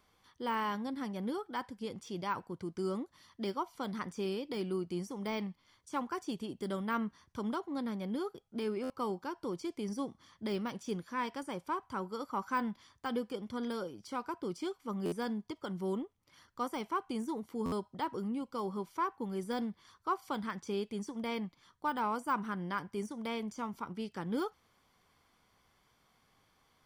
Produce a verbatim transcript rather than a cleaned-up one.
là Ngân hàng Nhà nước đã thực hiện chỉ đạo của Thủ tướng để góp phần hạn chế đẩy lùi tín dụng đen. Trong các chỉ thị từ đầu năm, Thống đốc Ngân hàng Nhà nước đều yêu cầu các tổ chức tín dụng đẩy mạnh triển khai các giải pháp tháo gỡ khó khăn, tạo điều kiện thuận lợi cho các tổ chức và người dân tiếp cận vốn. Có giải pháp tín dụng phù hợp đáp ứng nhu cầu hợp pháp của người dân, góp phần hạn chế tín dụng đen, qua đó giảm hẳn nạn tín dụng đen trong phạm vi cả nước.